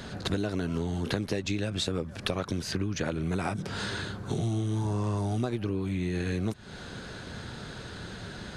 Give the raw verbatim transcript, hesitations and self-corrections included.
تبلغنا أنه تم تأجيلها بسبب تراكم الثلوج على الملعب وما قدروا ينظموا